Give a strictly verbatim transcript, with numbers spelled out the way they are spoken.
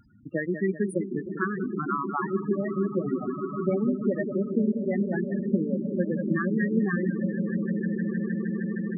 thirty-three percent discount on all body care and gym. Then get a fifteen percent rental period for just nine ninety-nine.